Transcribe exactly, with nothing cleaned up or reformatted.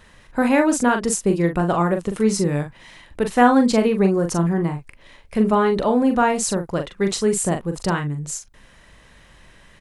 Her hair was not disfigured by the art of the friseur, but fell in jetty ringlets on her neck, confined only by a circlet richly set with diamonds.